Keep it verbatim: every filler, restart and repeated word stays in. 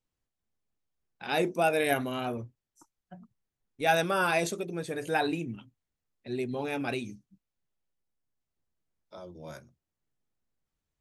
Ay, padre amado. Y además, eso que tú mencionas, la lima. El limón es amarillo. Ah, bueno.